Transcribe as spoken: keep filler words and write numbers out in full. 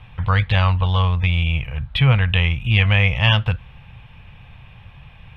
breakdown below the two hundred day E M A and the